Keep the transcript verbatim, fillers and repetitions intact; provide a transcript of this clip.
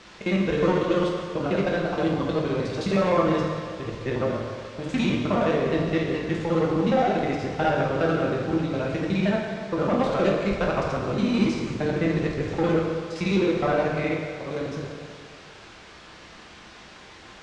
entre nosotros con la gente hay un montón de organizaciones, este, bueno, en fin, ¿no? el Foro Mundial que se está abordando en la República Argentina. Bueno, vamos a ver qué está pasando allí, si finalmente este foro sirve para que